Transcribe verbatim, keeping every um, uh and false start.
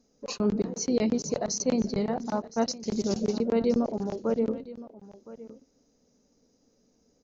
Mucumbitsi yahise asengera abapasiteri babiri barimo umugore we